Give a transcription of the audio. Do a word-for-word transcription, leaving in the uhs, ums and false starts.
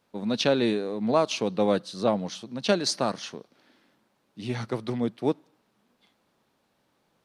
вначале младшую отдавать замуж, вначале старшую. Иаков думает, вот